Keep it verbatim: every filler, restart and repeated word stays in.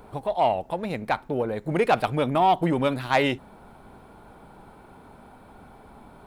เขาก็ออกเขาไม่เห็นกักตัวเลยกูไม่ได้กลับจากเมืองนอกกูอยู่เมืองไทย